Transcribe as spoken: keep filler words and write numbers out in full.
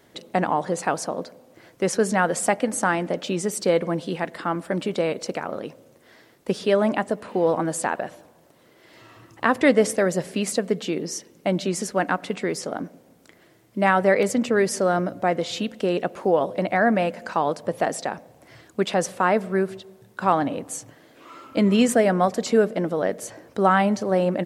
and all his household. This was now the second sign that Jesus did when he had come from Judea to Galilee, the healing at the pool on the Sabbath. After this, there was a feast of the Jews, and Jesus went up to Jerusalem. Now there is in Jerusalem by the sheep gate a pool, in Aramaic called Bethesda, which has five roofed colonnades. In these lay a multitude of invalids, blind, lame, and